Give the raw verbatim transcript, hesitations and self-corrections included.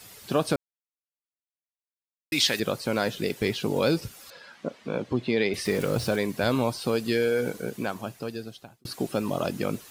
is egy racionális lépés volt Putyin részéről szerintem az, hogy nem hagyta, hogy ez a status quo fenn maradjon.